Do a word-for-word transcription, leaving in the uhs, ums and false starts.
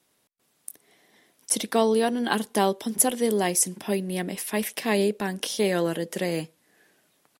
Trigolion yn ardal Pontarddulais yn poeni am effaith cau eu banc lleol ar y dre.